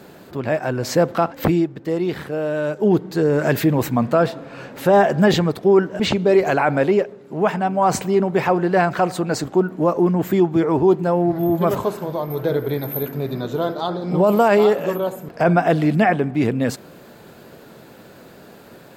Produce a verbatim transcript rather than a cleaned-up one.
الهيئة السابقة في بتاريخ أوت ألفين وثمانية عشر، فنجم تقول مش بريئة العملية، واحنا مواصلين وبحول الله نخلصوا الناس الكل ونوفيوا بعهودنا. وما يخص موضوع المدرب لنا فريق نادي نجران أعلن إنه والله أما اللي نعلم به الناس